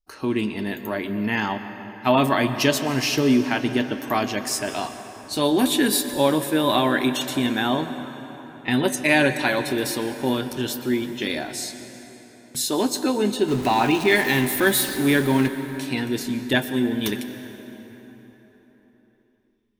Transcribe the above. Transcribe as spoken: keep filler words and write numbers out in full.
coding in it right now. However, I just want to show you how to get the project set up. So let's just autofill our H T M L, and let's add a title to this, so we'll call it just three J S. So let's go into the body here, and first we are going to canvas. You definitely will need a